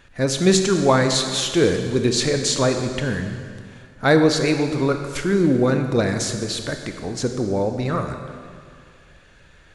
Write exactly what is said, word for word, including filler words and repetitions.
As Mister Weiss stood with his head slightly turned, I was able to look through one glass of his spectacles at the wall beyond.